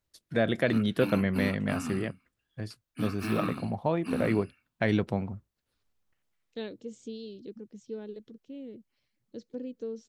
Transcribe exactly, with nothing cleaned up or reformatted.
Darle cariñito también me, me hace bien. Es- no sé si vale como hobby, pero ahí voy, ahí lo pongo. Claro que sí, yo creo que sí vale porque los perritos